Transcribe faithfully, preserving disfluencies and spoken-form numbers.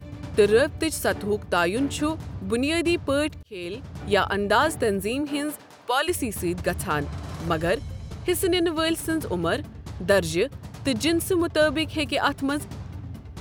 تہٕ رٲبطٕچ سطحُک تعیُن چھُ بنیٲدی پٲٹھۍ کھیل یا انداز تنظیم ہنٛز پالیسی سۭتۍ گژھان مگر حصہٕ نِنہٕ وٲلۍ سنٛز عمر، درجہٕ تہٕ جنسہٕ مُطٲبق ہٮ۪کہِ اتھ منٛز۔